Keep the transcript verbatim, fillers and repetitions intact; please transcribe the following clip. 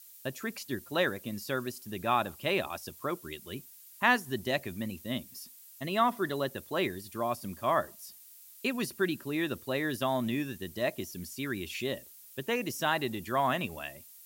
A trickster cleric in service to the god of chaos, appropriately, has the deck of many things, and he offered to let the players draw some cards. It was pretty clear the players all knew that the deck is some serious shit, but they decided to draw anyway.